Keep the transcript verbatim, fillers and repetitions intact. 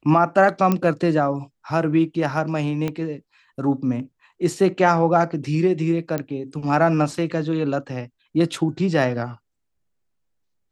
मात्रा कम करते जाओ हर वीक या हर महीने के रूप में। इससे क्या होगा कि धीरे धीरे करके तुम्हारा नशे का जो ये लत है ये छूट ही जाएगा।